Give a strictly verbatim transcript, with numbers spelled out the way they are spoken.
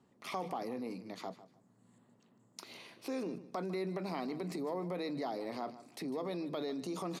เข้าไปนั่นเองนะครับซึ่งประเด็นปัญหานี้เป็นถือว่าเป็นประเด็นใหญ่นะครับถือว่าเป็นประเด็นที่ค่อน